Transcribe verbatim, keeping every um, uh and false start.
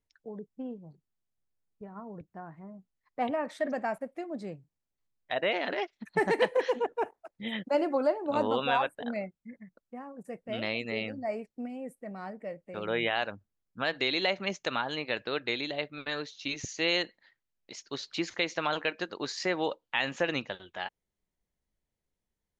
उड़ती है, क्या उड़ता है? पहला अक्षर बता सकते हो मुझे? अरे अरे मैंने बोला ना बहुत वो मैं बकवास हूं बता। मैं। क्या हो सकता है नहीं नहीं, डेली लाइफ में इस्तेमाल करते छोड़ो हैं? यार। मैं डेली लाइफ में इस्तेमाल नहीं करते हो, डेली लाइफ में उस चीज से इस, उस चीज का इस्तेमाल करते हो तो उससे वो आंसर निकलता है।